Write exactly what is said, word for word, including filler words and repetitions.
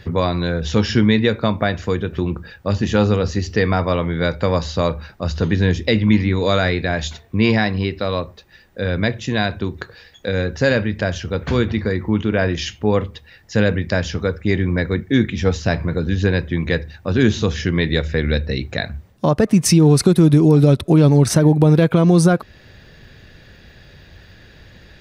van social media kampányt folytatunk, azt is azzal a szisztémával, amivel tavasszal azt a bizonyos egymillió aláírást néhány hét alatt megcsináltuk. Celebritásokat, politikai, kulturális, sport celebritásokat kérünk meg, hogy ők is osszák meg az üzenetünket az ő social media felületeiken. A petícióhoz kötődő oldalt olyan országokban reklámozzák,